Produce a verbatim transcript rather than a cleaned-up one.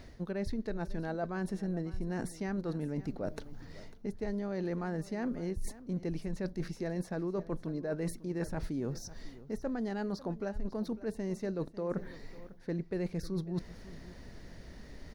Congreso Internacional Avances en Medicina SIAM dos mil veinticuatro. Este año el lema del SIAM es Inteligencia Artificial en Salud, Oportunidades y Desafíos. Esta mañana nos complacen con su presencia el doctor Felipe de Jesús Bustos.